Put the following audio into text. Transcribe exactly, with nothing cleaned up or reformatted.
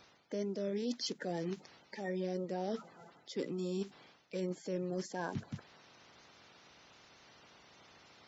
tandoori chicken, coriander chutney, and samosa.